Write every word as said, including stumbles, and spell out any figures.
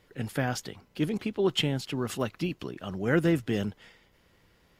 and fasting, giving people a chance to reflect deeply on where they've been